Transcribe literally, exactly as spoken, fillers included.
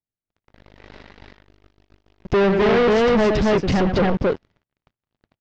There are various types of templates.